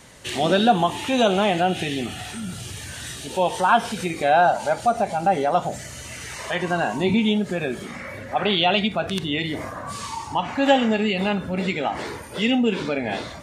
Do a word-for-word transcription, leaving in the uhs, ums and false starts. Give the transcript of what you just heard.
முதல்ல மக்குகள்னா என்னன்னு தெரியணும். இப்போது பிளாஸ்டிக் இருக்க வெப்பத்தை கண்டா இலகும், ரைட்டு தானே? நெகிழின்னு பேர் இருக்குது, அப்படியே இலகி பற்றிக்கிட்டு எரியும். மக்குதல்ங்கிறது என்னன்னு புரிஞ்சுக்கலாம். இரும்பு இருக்குது பாருங்கள்,